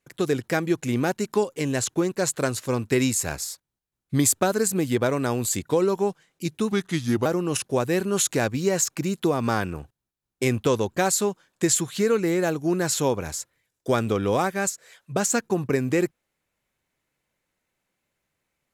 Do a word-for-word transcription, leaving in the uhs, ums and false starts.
impacto del cambio climático en las cuencas transfronterizas. Mis padres me llevaron a un psicólogo y tuve que llevar unos cuadernos que había escrito a mano. En todo caso, te sugiero leer algunas obras. Cuando lo hagas, vas a comprender